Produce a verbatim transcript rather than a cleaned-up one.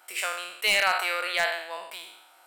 c'è un'intera teoria di One Piece